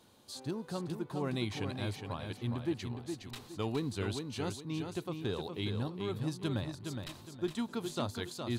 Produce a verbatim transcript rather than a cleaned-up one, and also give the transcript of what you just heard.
still come to the coronation as private individuals. The Windsors just need to fulfill a number of his demands. The Duke of Sussex is